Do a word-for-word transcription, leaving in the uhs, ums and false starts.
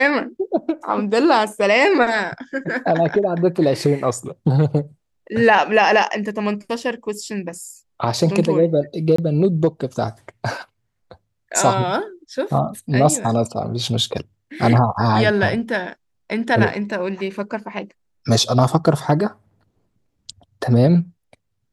سلامة. الحمد لله على السلامة. انا كده عديت ال عشرين اصلا. لا لا لا، انت تمنتاشر question بس. عشان don't كده worry. جايبه جايبه النوت بوك بتاعتك. صح. اه شفت. اه نصحى ايوه. نصحى مفيش مشكله. انا هعد. يلا انت. انت لا انت قول لي، فكر في حاجة. ماشي انا هفكر في حاجه. تمام.